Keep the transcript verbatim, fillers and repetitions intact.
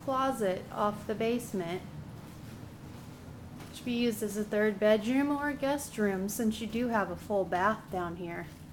closet off the basement. It should be used as a third bedroom or a guest room since you do have a full bath down here.